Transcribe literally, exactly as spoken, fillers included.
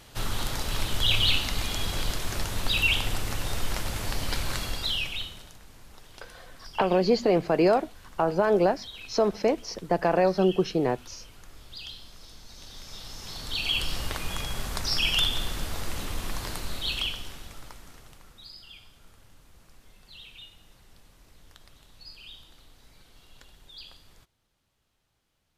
Al registre inferior, els angles són fets de carreus encoixinats.